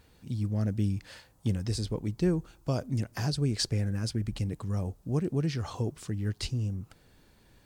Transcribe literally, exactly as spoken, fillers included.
You want to be, you know, this is what we do. But, you know, as we expand and as we begin to grow, what what is your hope for your team